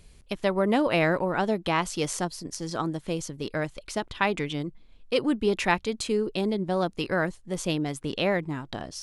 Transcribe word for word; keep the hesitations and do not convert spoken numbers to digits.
If there were no air or other gaseous substances on the face of the Earth except hydrogen, it would be attracted to and envelop the Earth the same as the air now does.